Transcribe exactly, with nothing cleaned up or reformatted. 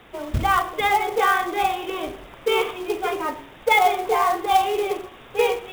Laf seveceğim değiliz, biz seveceğim değiliz, biz